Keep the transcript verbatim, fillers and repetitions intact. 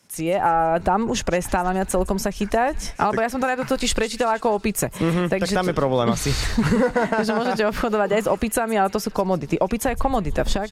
A tam už prestávam ja celkom sa chytať. Alebo ja som to ja to totiž prečítala ako opice. Mm-hmm, takže tak tam to... je problém asi. Takže môžete obchodovať aj s opicami, ale to sú komodity. Opica je komodita však.